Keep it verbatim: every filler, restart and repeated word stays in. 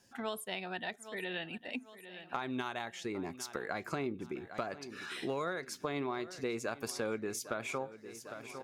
comfortable saying I'm an expert at anything. I'm not actually an expert. I claim to be. But Laura, explain why today's episode is special.